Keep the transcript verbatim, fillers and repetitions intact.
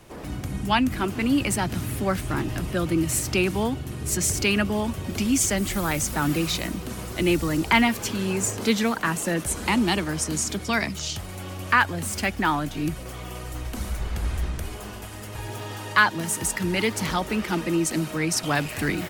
One company is at the forefront of building a stable, sustainable, decentralized foundation, enabling N F Ts, digital assets, and metaverses to flourish. Atlas Technology. Atlas is committed to helping companies embrace Web three,